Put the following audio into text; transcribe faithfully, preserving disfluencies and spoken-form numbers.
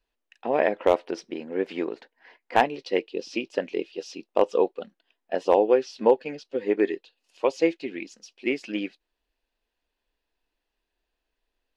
Our aircraft is being refueled. Kindly take your seats and leave your seatbelts open. As always, smoking is prohibited. For safety reasons, please leave